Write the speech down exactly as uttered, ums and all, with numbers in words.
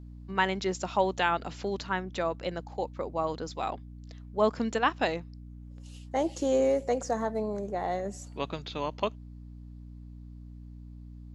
manages to hold down a full-time job in the corporate world as well. Welcome, Dolapo. Thank you. Thanks for having me, guys. Welcome to our podcast.